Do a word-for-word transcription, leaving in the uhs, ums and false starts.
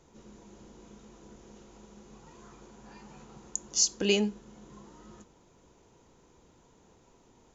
сплин